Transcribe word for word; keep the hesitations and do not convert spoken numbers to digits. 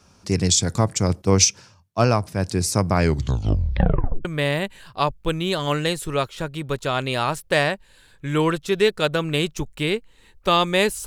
téréssel kapcsolatos alapvető szabályoknak. मैं अपनी online सुरक्षा गी बचाने आस्तै लोड़चदे कदम नेईं चुक्के तां में